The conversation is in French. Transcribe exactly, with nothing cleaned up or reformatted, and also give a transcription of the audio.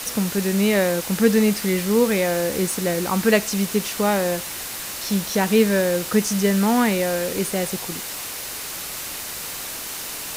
qu'on peut donner, euh, qu'on peut donner tous les jours et, euh, et c'est la, un peu l'activité de choix euh, qui, qui arrive euh, quotidiennement et, euh, et c'est assez cool.